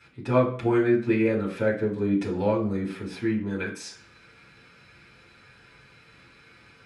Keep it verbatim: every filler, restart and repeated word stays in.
He talked pointedly and effectively to Longleaf for three minutes.